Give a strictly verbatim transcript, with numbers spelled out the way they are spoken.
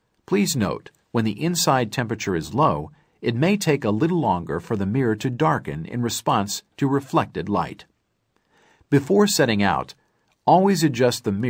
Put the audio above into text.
Please note, when the inside temperature is low, it may take a little longer for the mirror to darken in response to reflected light. Before setting out, always adjust the mirror